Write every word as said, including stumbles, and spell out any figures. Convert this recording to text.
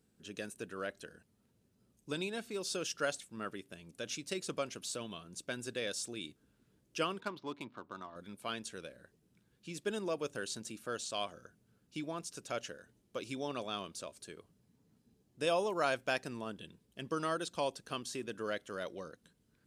against the director. Lenina feels so stressed from everything that she takes a bunch of soma and spends a day asleep. John comes looking for Bernard and finds her there. He's been in love with her since he first saw her. He wants to touch her, but he won't allow himself to. They all arrive back in London, and Bernard is called to come see the director at work.